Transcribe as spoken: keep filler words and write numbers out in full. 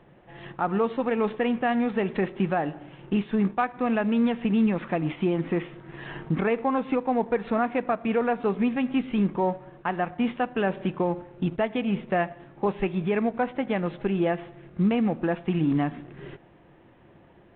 Habló sobre los treinta años del festival y su impacto en las niñas y niños jaliscienses. Reconoció como personaje Papirolas dos mil veinticinco al artista plástico y tallerista José Guillermo Castellanos Frías, Memo Plastilinas.